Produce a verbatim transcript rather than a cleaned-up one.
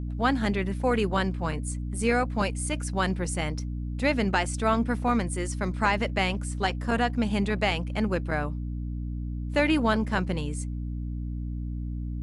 one hundred forty-one points, zero point six one percent, driven by strong performances from private banks like Kotak Mahindra Bank and Wipro. thirty-one companies,